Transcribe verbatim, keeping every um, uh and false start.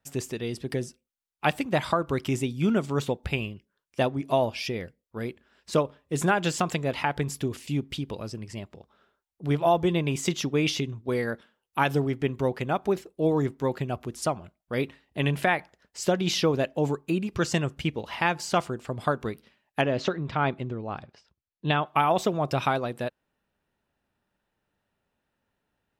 this today is because I think that heartbreak is a universal pain that we all share, right? So it's not just something that happens to a few people, as an example. We've all been in a situation where either we've been broken up with or we've broken up with someone, right? And in fact, studies show that over eighty percent of people have suffered from heartbreak at a certain time in their lives. Now, I also want to highlight that